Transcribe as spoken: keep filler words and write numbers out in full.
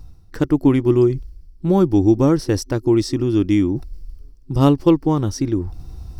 পৰীক্ষাটো কৰিবলৈ মই বহুবাৰ চেষ্টা কৰিছিলোঁ যদিও ভাল ফল পোৱা নাছিলোঁ।